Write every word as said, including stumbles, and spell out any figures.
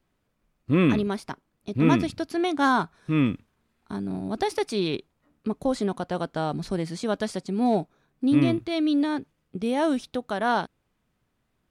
ありました、うんえっと、まず一つ目が、うん、あの私たち、まあ、講師の方々もそうですし私たちも人間ってみんな出会う人から